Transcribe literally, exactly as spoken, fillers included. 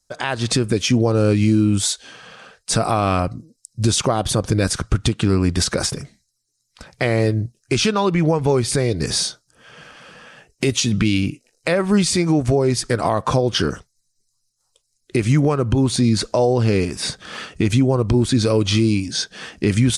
adjective that you want to use to uh, describe something that's particularly disgusting. And it shouldn't only be one voice saying this. It should be every single voice in our culture. If you want to boost these old heads, if you want to boost these O Gs, if you